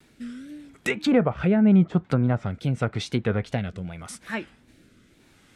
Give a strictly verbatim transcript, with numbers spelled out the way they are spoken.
できれば早めにちょっと皆さん検索していただきたいなと思います。はい。